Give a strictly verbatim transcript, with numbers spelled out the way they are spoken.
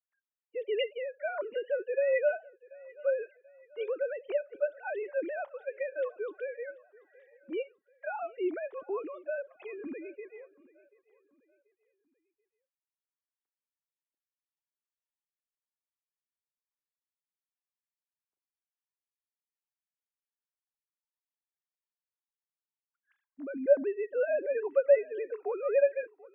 क्योंकि देखिए काम तो चलते रहेगा, पर देखो तो मैं आपके पास खाली समय आप उसे कैसे उपयोग कर रहे हो? ये काम ही महत्वपूर्ण होता है आपकी जिंदगी के लिए। बंदा बिजी तो है, मेरे को पता है, इसलिए तो फोन वगैरह कर